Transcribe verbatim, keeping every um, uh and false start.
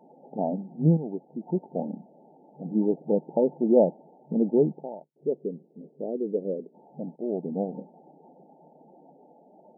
And I knew it was too quick for him, and he was but partially up when a great paw took him in the side of the head and bowled him over.